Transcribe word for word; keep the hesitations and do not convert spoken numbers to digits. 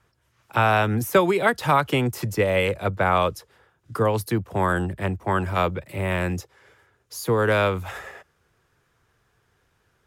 Um, so we are talking today about Girls Do Porn and Pornhub and sort of